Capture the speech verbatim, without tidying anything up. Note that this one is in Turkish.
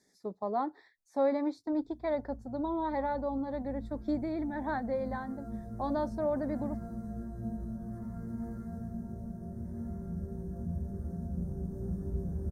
su falan. Söylemiştim, iki kere katıldım ama herhalde onlara göre çok iyi değilim, herhalde eğlendim. Ondan sonra orada bir grup